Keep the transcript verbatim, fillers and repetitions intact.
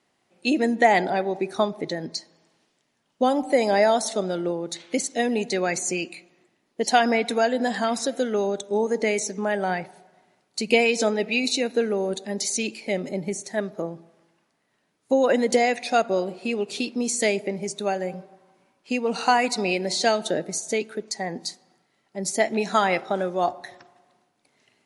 Even then I will be confident. One thing I ask from the Lord, this only do I seek, that I may dwell in the house of the Lord all the days of my life, to gaze on the beauty of the Lord and to seek him in his temple. For in the day of trouble he will keep me safe in his dwelling. He will hide me in the shelter of his sacred tent and set me high upon a rock.